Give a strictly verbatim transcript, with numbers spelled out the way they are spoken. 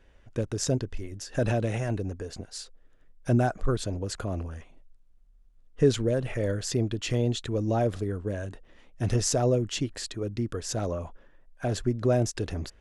that the Centipedes had had a hand in the business, and that person was Conway. His red hair seemed to change to a livelier red, and his sallow cheeks to a deeper sallow, as we glanced at him